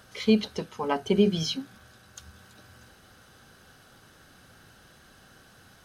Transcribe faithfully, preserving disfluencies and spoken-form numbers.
Scripts pour la télévision.